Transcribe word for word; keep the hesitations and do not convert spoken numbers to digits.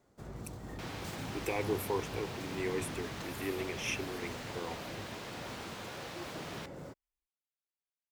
The diver forced open the oyster, revealing a shimmering pearl.